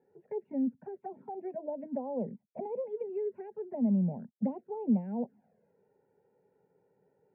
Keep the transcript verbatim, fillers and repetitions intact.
Subscriptions cost one hundred eleven dollars, and I don't even use half of them anymore. That's why now